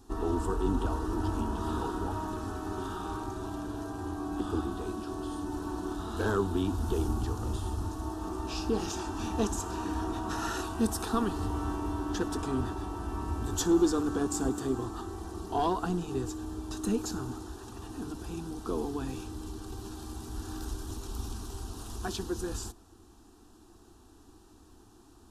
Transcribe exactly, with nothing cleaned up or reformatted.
overindulge in your walk. It can be dangerous. Very dangerous. Yes, it's... it's coming. Tryptocane. The tube is on the bedside table. All I need is to take some, and the pain will go away. I should resist.